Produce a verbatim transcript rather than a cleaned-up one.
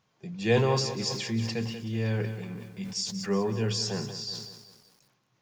The genus is treated here in its broader sense.